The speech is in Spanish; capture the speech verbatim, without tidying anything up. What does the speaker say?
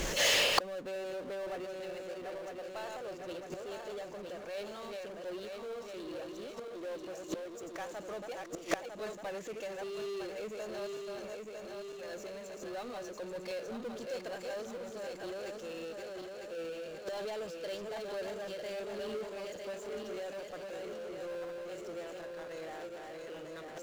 Como veo, veo varios memes de lo que pasa, los veintisiete ya con terreno, cinco hijos y así, yo pues casa propia, pues parece que así estas nuevas generaciones así vamos, como que un poquito atrasados en ese sentido de que eh, todavía a los treinta puedes darte un lujo, puedes estudiar otra parte de estudiar otra carrera,